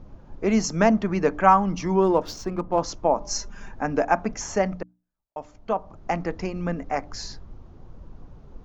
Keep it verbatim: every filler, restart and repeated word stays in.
It is meant to be the crown jewel of Singapore sports and the epicenter of top entertainment acts.